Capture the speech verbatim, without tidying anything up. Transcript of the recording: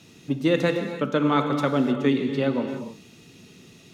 ɓi jeetati total ma ko caɓanɗe joyi e jeegom